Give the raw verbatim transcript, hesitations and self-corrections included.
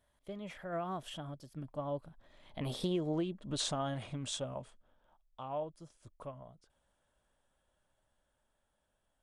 "Finish her off," shouted McLaughlan, and he leaped beside himself out of the cart.